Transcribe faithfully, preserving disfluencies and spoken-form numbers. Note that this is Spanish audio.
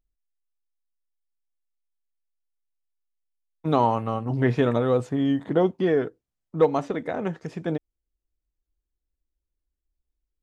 No, no, nunca hicieron algo así. Creo que lo más cercano es que sí tenían